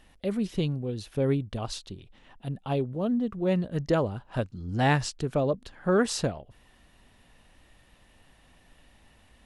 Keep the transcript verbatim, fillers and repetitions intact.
Everything was very dusty, and I wondered when Adela had last developed herself.